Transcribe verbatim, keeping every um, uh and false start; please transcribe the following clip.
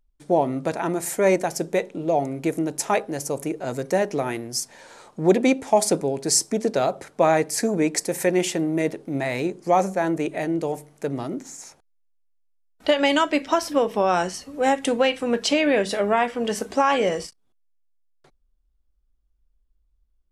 one, but I'm afraid that's a bit long given the tightness of the other deadlines. Would it be possible to speed it up by two weeks to finish in mid-May rather than the end of the month? That may not be possible for us. We have to wait for materials to arrive from the suppliers.